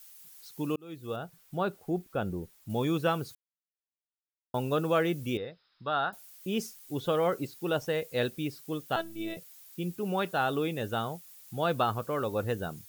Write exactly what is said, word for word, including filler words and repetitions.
স্কুললৈ যোৱা মই খুব কান্দো ময়ো যাম অংগনৱাড়ীত দিয়ে বা ইচ ওচৰৰ স্কুল আছে এল পি স্কুল তাত দিয়ে কিন্তু মই তালৈ নেযাওঁ মই বাহঁতৰ লগতহে যাম